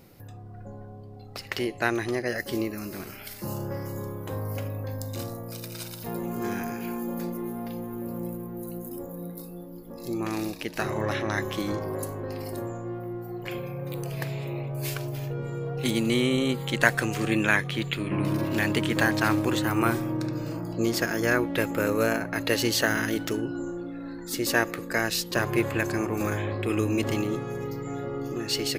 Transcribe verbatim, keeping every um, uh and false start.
Jadi tanahnya kayak gini teman-teman. Nah, mau kita olah lagi. Ini kita gemburin lagi dulu, nanti kita campur sama ini. Saya udah bawa, ada sisa itu, sisa bekas cabai belakang rumah, dolomit ini masih